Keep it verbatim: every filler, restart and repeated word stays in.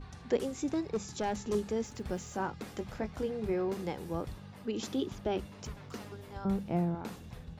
The incident is just latest to Basaq, the crackling rail network, which dates back to colonial era.